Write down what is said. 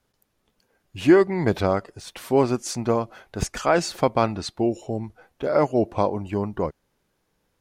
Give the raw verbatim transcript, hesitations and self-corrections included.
Jürgen Mittag ist Vorsitzender des Kreisverbandes Bochum der Europa-Union Deutschland.